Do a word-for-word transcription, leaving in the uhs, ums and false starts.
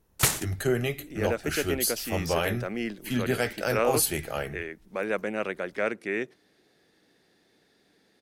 Dem König, noch beschützt vom Wein, fiel direkt ein Ausweg ein.